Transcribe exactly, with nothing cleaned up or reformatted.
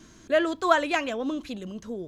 แล้วรู้ตัวหรือยังเนี่ยว่ามึงผิดหรือมึงถูก